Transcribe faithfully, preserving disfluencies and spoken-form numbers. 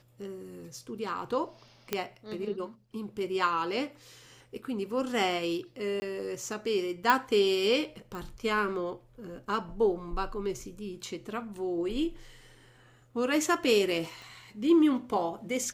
eh, studiato, che è periodo Mhm. imperiale, e quindi vorrei eh, sapere da te, partiamo eh, a bomba, come si dice tra voi, vorrei sapere, dimmi un po',